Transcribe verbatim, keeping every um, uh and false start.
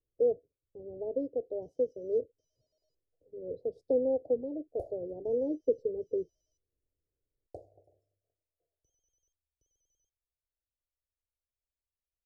で、あの悪いことはせずに、あの人の困ることをやらないって決めていって、